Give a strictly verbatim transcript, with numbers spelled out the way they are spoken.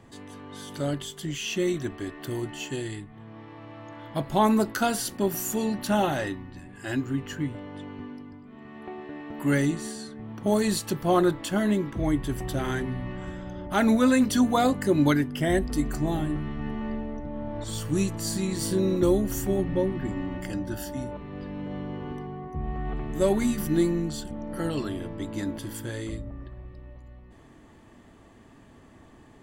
starts to shade a bit toward shade, upon the cusp of full tide and retreat. Grace, poised upon a turning point of time, unwilling to welcome what it can't decline. Sweet season no foreboding can defeat. Though evenings earlier begin to fade,